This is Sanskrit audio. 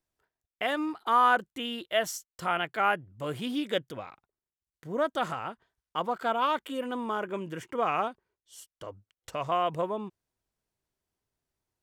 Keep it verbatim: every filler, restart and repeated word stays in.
एम् आर् ति एस् स्थानकात् बहिः गत्वा पुरतः अवकराकीर्णं मार्गं दृष्ट्वा स्तब्धः अभवम्।